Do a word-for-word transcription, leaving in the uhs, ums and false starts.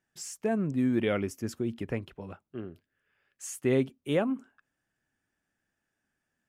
fullstendig urealistisk å ikke tenke på det. Mm. Steg én,